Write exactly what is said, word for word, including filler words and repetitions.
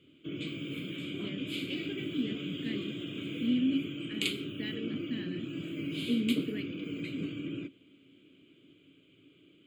Esta energía focales tienden a estar basadas en nuestro